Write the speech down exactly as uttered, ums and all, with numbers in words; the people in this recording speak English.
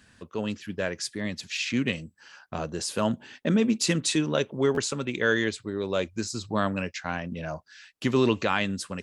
going through that experience of shooting uh, this film. And maybe Tim too, like where were some of the areas where you were like, this is where I'm going to try and, you know, give a little guidance when it